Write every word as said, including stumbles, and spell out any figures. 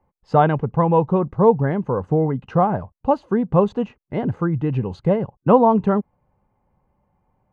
Sign up with promo code PROGRAM for a four-week trial, plus free postage and a free digital scale. No long-term